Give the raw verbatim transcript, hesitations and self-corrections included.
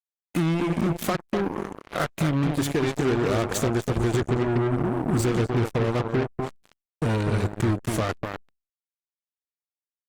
E, de facto, há aqui muitas características. Há a questão da estratégia, como o Zé já tinha falado há pouco, uh, que, de facto,